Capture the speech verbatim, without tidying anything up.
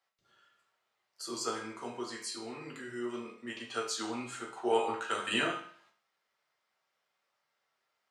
Zu seinen Kompositionen gehören Meditationen für Chor und Klavier,